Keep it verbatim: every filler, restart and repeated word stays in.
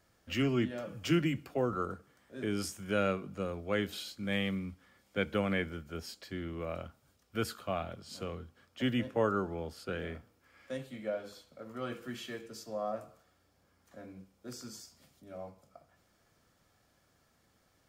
Julie yep. Judy Porter is the the wife's name that donated this to uh, this cause. So Judy Porter will say, yeah. Thank you guys. I really appreciate this a lot. And this is, you know,